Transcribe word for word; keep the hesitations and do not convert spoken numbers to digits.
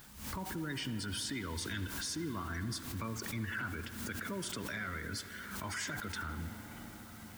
Populations of seals and sea lions both inhabit the coastal areas of Shakotan.